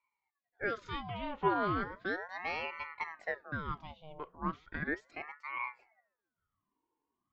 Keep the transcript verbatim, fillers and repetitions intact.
Wrth unrhyw rai fynd i mewn yn gyntaf nad ei hun wrth yr ystafell.